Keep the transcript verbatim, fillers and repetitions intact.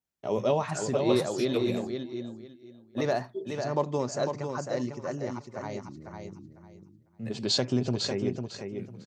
أو هو حس بإيه أو إيه اللي أو إيه ليه بقى؟ ليه بقى؟ أنا برضه سألت كام حد قال لي كده، قال لي على فكرة عادي، مش بالشكل اللي أنت متخيله.